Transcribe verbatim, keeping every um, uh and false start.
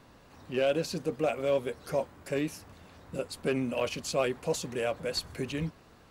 Yeah, this is the black velvet cock, Keith. That's been, I should say, possibly our best pigeon.